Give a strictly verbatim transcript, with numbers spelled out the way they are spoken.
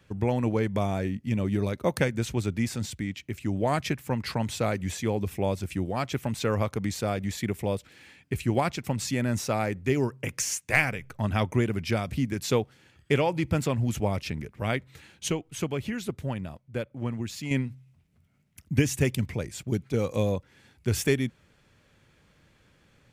blown away by, you know, you're like, okay, this was a decent speech. If you watch it from Trump's side, you see all the flaws. If you watch it from Sarah Huckabee's side, you see the flaws. If you watch it from C N N's side, they were ecstatic on how great of a job he did. So it all depends on who's watching it, right? So, so, but here's the point now, that when we're seeing this taking place with uh, uh, the state